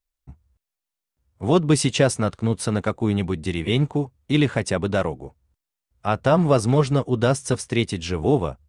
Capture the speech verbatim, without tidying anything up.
Вот бы сейчас наткнуться на какую-нибудь деревеньку или хотя бы дорогу. А там, возможно, удастся встретить живого,